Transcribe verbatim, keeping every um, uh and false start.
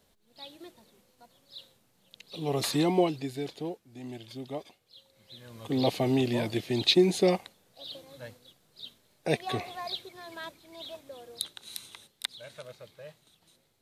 Allora siamo al deserto di Merzouga con la famiglia di Vincenza. Ecco.